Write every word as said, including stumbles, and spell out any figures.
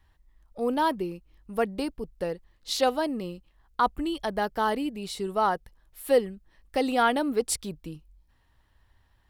ਉਨ੍ਹਾਂ ਦੇ ਵੱਡੇ ਪੁੱਤਰ ਸ਼ਰਵਨ ਨੇ ਆਪਣੀ ਅਦਾਕਾਰੀ ਦੀ ਸ਼ੁਰੂਆਤ ਫ਼ਿਲਮ ਕਲਿਆਣਮ ਵਿੱਚ ਕੀਤੀ।